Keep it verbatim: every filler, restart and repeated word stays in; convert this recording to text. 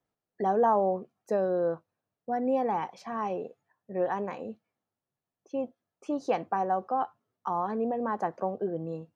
แล้วเราเจอว่าเนี่ยแหละใช่หรืออันไหนที่ที่เขียนไปแล้วก็อ๋ออันนี้มันมาจากตรงอื่นนี่